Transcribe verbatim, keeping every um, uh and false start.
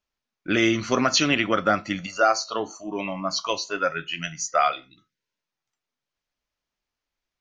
Le informazioni riguardanti il disastro furono nascoste dal regime di Stalin.